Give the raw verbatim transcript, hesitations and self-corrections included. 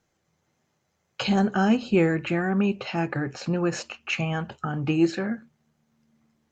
Can I hear Jeremy Taggart's newest chant on Deezer?